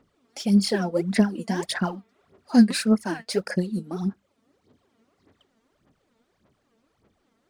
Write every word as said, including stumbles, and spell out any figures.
天下文章一大抄，换个说法就可以吗？